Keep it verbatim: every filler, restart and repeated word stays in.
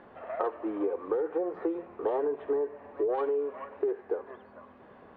of the Emergency Management Warning System.